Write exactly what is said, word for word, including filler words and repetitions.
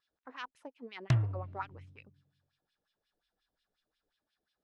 Perhaps I can manage to go abroad with you.